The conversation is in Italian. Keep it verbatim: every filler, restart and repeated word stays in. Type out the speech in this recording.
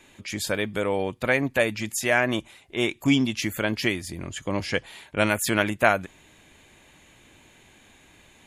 Ci sarebbero trenta egiziani e quindici francesi, non si conosce la nazionalità.